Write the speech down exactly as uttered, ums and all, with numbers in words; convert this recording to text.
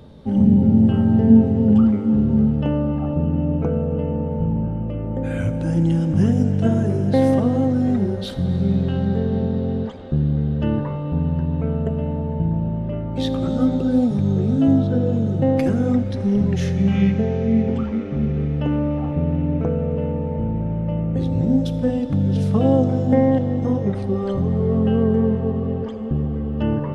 Newspapers falling on the floor.